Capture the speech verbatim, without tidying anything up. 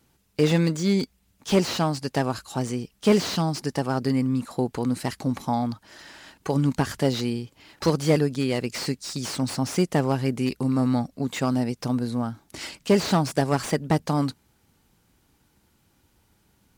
Et je me dis, quelle chance de t'avoir croisé, quelle chance de t'avoir donné le micro pour nous faire comprendre, pour nous partager, pour dialoguer avec ceux qui sont censés t'avoir aidé au moment où tu en avais tant besoin. Quelle chance d'avoir cette battante